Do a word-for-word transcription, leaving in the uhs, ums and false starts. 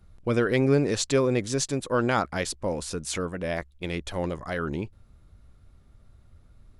"Whether England is still in existence or not, I suppose," said Servadac in a tone of irony.